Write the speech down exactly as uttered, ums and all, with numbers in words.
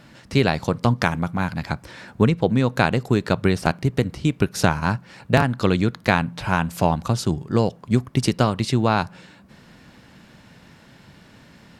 ที่หลายคนต้องการมากๆนะครับวันนี้ผมมีโอกาสได้คุยกับบริษัทที่เป็นที่ปรึกษาด้านกลยุทธ์การ transform เข้าสู่โลกยุคดิจิทัลที่ชื่อว่า